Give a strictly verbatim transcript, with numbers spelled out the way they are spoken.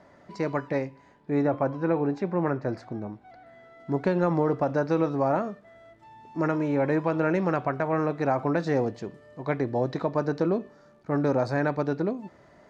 చేపట్టే వివిధ పద్ధతుల గురించి ఇప్పుడు మనం తెలుసుకుందాం. ముఖ్యంగా మూడు పద్ధతుల ద్వారా మనం ఈ అడవి పందులని మన పంట పొలంలోకి రాకుండా చేయవచ్చు. ఒకటి భౌతిక పద్ధతులు, రెండు రసాయన పద్ధతులు,